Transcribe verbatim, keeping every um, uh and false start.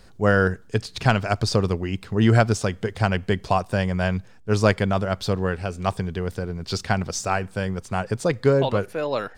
where it's kind of episode of the week, where you have this like big, kind of big plot thing, and then there's like another episode where it has nothing to do with it, and it's just kind of a side thing that's not. It's like good, but filler.